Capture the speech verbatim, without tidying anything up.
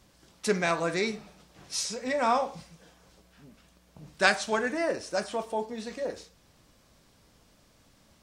to melody. You know, that's what it is. That's what folk music is.